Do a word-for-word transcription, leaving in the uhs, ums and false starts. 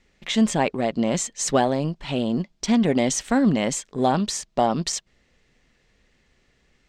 Injection site redness, swelling, pain, tenderness, firmness, lumps, bumps,